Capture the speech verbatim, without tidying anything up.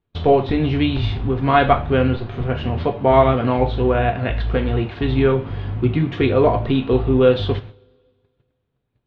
Sports injuries. With my background as a professional footballer and also uh, an ex-Premier League physio, we do treat a lot of people who are suffering